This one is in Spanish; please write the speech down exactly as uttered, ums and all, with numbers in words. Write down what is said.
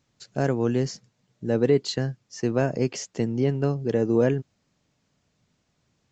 Entre los árboles, la brecha se va extendiendo gradualmente.